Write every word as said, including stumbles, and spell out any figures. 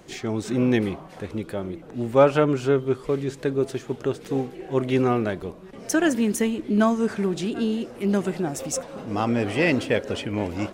się z innymi technikami. Uważam, że wychodzi z tego coś po prostu oryginalnego. Coraz więcej nowych ludzi i nowych nazwisk. Mamy wzięcie, jak to się mówi.